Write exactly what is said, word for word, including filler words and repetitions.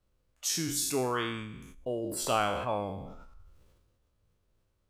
two-story old-style home.